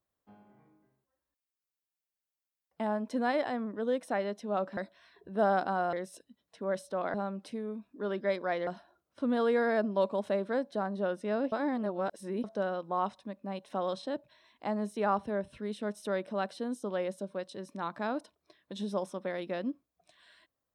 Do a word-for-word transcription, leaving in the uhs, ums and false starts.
And tonight, I'm really excited to welcome the uh, to our store. Um, two really great writers, familiar and local favorite, John Josio, and it was the Loft McKnight Fellowship, and is the author of three short story collections, the latest of which is Knockout, which is also very good.